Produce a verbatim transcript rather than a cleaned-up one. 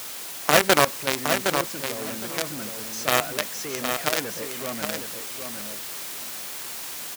Ivanov played an important role in the government of Tsar Alexei Mikhailovich Romanov.